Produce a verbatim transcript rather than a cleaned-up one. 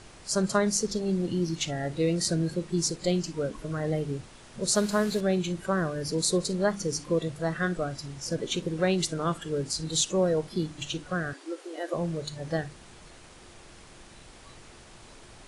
sometimes sitting in the easy-chair doing some little piece of dainty work for my lady, or sometimes arranging flowers or sorting letters according to their handwriting, so that she could arrange them afterwards and destroy or keep as she planned, looking ever onward to her death.